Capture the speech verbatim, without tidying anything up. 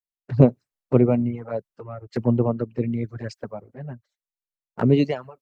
পরিবার নিয়ে বা তোমার হচ্ছে বন্ধু-বান্ধবদের নিয়ে ঘুরে আসতে পারো, তাই না? আমি যদি আমার